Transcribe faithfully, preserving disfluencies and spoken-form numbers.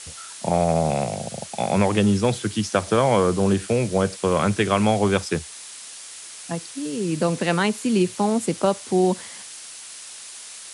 en, en organisant ce Kickstarter euh, dont les fonds vont être euh, intégralement reversés. OK. Donc, vraiment, ici, les fonds, c'est pas pour